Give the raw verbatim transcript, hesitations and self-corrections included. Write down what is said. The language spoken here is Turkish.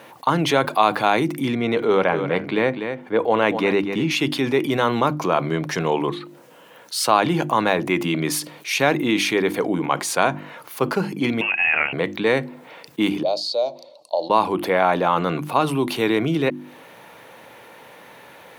ancak akaid ilmini öğrenmekle ve ona gerektiği şekilde inanmakla mümkün olur. Salih amel dediğimiz şer-i şerife uymaksa, fıkıh ilmini öğrenmekle, İhlassa Allahu Teala'nın fazl-u keremiyle